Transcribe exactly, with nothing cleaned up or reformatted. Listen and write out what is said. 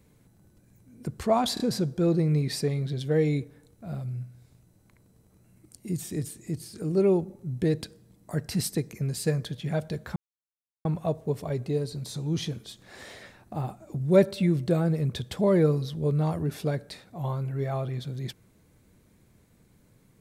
The process of building these things is very, um, it's, it's, it's a little bit artistic in the sense that you have to come up with ideas and solutions. Uh, what you've done in tutorials will not reflect on the realities of these